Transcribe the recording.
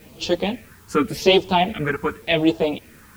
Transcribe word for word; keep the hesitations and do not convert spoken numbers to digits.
chicken. So to save time, I'm going to put everything